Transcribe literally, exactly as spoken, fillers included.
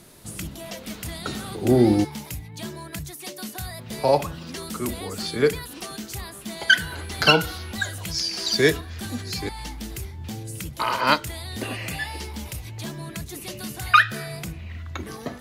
Ooh. Oh, good boy. Sit. Come. Sit. Sit. Uh-huh.